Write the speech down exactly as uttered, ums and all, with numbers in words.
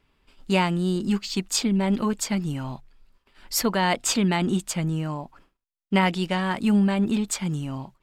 양이 육십칠만 오천이요 소가 칠만 이천이요 나귀가 육만 일천이요